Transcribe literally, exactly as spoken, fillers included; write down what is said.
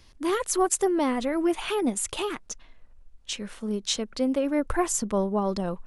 That's what's the matter with Hannah's cat," cheerfully chipped in the irrepressible Waldo.